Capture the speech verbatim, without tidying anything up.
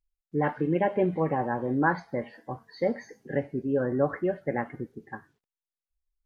La primera temporada de Masters of Sex recibió elogios de la crítica.